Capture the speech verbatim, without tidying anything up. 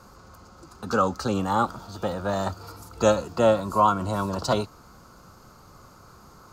a good old clean out. There's a bit of uh, dirt, dirt and grime in here. I'm going to take